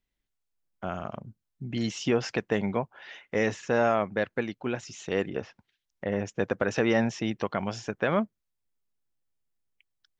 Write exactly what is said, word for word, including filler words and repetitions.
ah, vicios que tengo es ah, ver películas y series. Este, ¿te parece bien si tocamos ese tema?